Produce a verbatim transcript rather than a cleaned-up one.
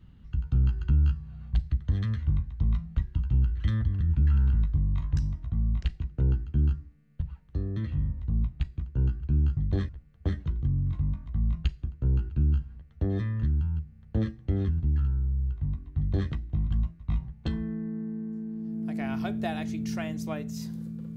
Okay, I hope that actually translates